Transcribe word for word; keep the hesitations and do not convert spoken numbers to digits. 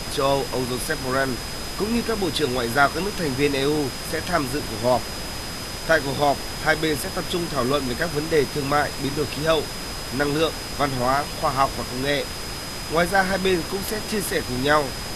châu Âu ông Josep Borrell cũng như các bộ trưởng ngoại giao các nước thành viên e u sẽ tham dự cuộc họp. Tại cuộc họp, hai bên sẽ tập trung thảo luận về các vấn đề thương mại, biến đổi khí hậu, năng lượng, văn hóa, khoa học và công nghệ. Ngoài ra, hai bên cũng sẽ chia sẻ cùng nhau